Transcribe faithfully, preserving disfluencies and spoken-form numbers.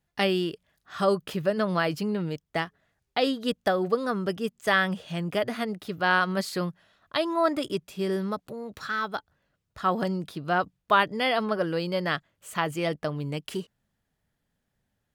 ꯑꯩ ꯍꯧꯈꯤꯕ ꯅꯣꯡꯃꯥꯏꯖꯤꯡ ꯅꯨꯃꯤꯠꯇ ꯑꯩꯒꯤ ꯇꯧꯕ ꯉꯝꯕꯒꯤ ꯆꯥꯡ ꯍꯦꯟꯒꯠꯍꯟꯈꯤꯕ ꯑꯃꯁꯨꯡ ꯑꯩꯉꯣꯟꯗ ꯏꯊꯤꯜ ꯃꯄꯨꯡ ꯐꯥꯕ ꯐꯥꯎꯍꯟꯈꯤꯕ ꯄꯥꯔꯠꯅꯔ ꯑꯃꯒ ꯂꯣꯏꯅꯅ ꯁꯥꯖꯦꯜ ꯇꯧꯃꯤꯟꯅꯈꯤ ꯫